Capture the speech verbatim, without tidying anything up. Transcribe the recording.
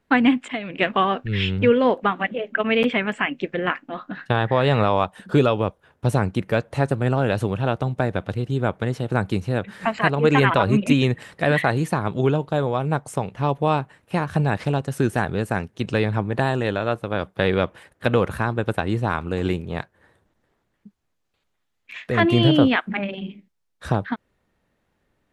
ไม่แน่ใจเหมือนกันเพราะอืยุโรมปบางประเทศก็ไม่ได้ใช้ภาษาอังกฤษเป็นหลักเนาะใช่เพราะว่าอย่างเราอ่ะคือเราแบบภาษาอังกฤษก็แทบจะไม่รอดอยู่แล้วสมมติถ้าเราต้องไปแบบประเทศที่แบบไม่ได้ใช้ภาษาอังกฤษเช่นแบบภาษาถ้าเราไปเรียนต่อที่สามที่จีนกลายเป็นภาษาที่สามอู้แล้วกลายเป็นว่าหนักสองเท่าเพราะว่าแค่ขนาดแค่เราจะสื่อสารเป็นภาษาอังกฤษเรายังทำไม่ได้เลยแล้วเราจะแบบไปแบบกระโดดข้ามไปภาษาที่สามเลยอะไรอย่างเงี้ยแต่จถ้านี่ริงๆถ้าแบบอยากไปครับ